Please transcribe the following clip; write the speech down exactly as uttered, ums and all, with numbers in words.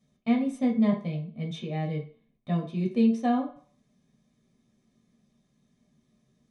Annie said nothing, and she added, "Don't you think so?"